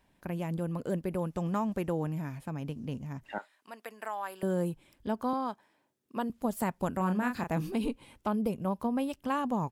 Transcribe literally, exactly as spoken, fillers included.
จักรยานยนต์บังเอิญไปโดนตรงน่องไปโดนค่ะสมัยเด็กๆค่ะมันเป็นรอยเลยแล้วก็มันปวดแสบปวดร้อนมากค่ะแต่ไม่ตอนเด็กเนาะก็ไม่กล้าบอก